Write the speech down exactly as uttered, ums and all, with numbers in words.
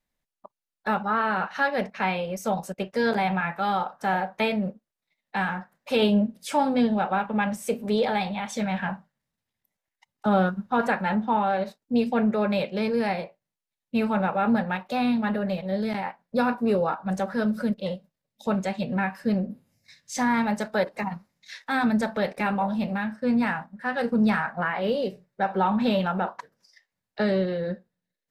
แบบว่าถ้าเกิดใครส่งสติกเกอร์อะไรมาก็จะเต้นอ่าเพลงช่วงหนึ่งแบบว่าประมาณสิบวิอะไรอย่างเงี้ยใช่ไหมคะเออพอจากนั้นพอมีคนโดเนทเรื่อยๆมีคนแบบว่าเหมือนมาแกล้งมาโดเนทเรื่อยๆยอดวิวอ่ะมันจะเพิ่มขึ้นเองคนจะเห็นมากขึ้นใช่มันจะเปิดการอ่ามันจะเปิดการมองเห็นมากขึ้นอย่างถ้าเกิดคุณอยากไลฟ์แบบร้องเพลงแล้วแบบเออ